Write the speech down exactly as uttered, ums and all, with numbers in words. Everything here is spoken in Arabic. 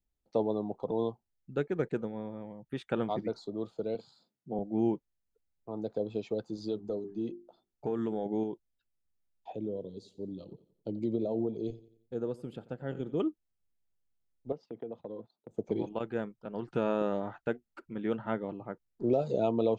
طبعا المكرونة. ده كده كده ما ما فيش كلام في دي. عندك صدور فراخ. موجود. عندك يا باشا شوية الزبدة والدقيق. كله موجود. حلو يا ريس، فل أوي. هتجيب الأول إيه؟ ايه ده؟ بس مش هحتاج حاجه غير دول؟ بس كده خلاص، أنت طب فاكر إيه؟ والله جامد، انا قلت هحتاج مليون حاجه ولا حاجه. لا يا عم، لو